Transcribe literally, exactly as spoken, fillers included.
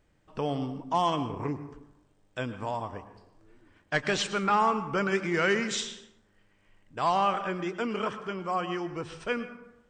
hom aanroep in waarheid. Ek is vanaand binne u huis, daar in die inrigting waar jy jou bevind,